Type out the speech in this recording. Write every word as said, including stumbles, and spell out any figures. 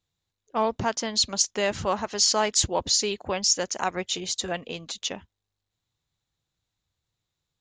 All patterns must therefore have a site swap sequence that averages to an integer.